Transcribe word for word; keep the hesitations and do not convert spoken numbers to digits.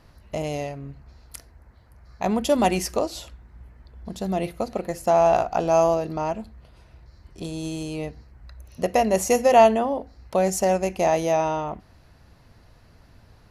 Eh, hay muchos mariscos, muchos mariscos porque está al lado del mar y depende, si es verano puede ser de que haya